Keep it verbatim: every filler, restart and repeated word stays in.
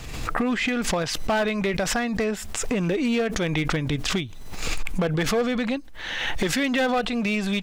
crucial for aspiring data scientists in the year twenty twenty-three. But before we begin, if you enjoy watching these